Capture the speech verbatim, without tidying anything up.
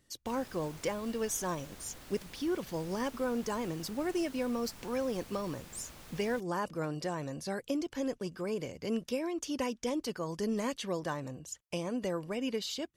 Sparkle down to a science with beautiful lab-grown diamonds worthy of your most brilliant moments. Their lab-grown diamonds are independently graded and guaranteed identical to natural diamonds, and they're ready to ship